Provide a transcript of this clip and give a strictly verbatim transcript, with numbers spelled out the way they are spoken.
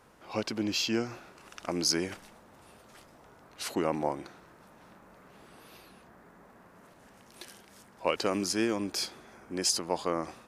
Heute bin ich hier am See, früh am Morgen. Heute am See und nächste Woche